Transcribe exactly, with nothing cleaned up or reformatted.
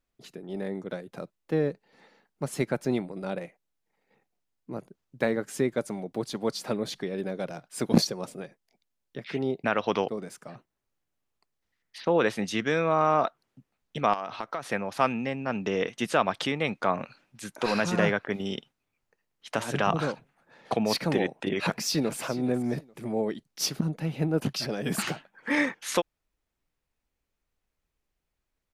きてにねんぐらい経って、まあ、生活にも慣れ、まあ、大学生活もぼちぼち楽しくやりながら過ごしてますね。逆になるほど。どうですか？そうですね。自分は今、博士のさんねんなんで、実はまあきゅうねんかんずっと同じ大あ学にひたあ、なするほらど。こもっしてかるっも、ていう感博士の3じで年す。目ってもう一番大変な時じゃないですか。そう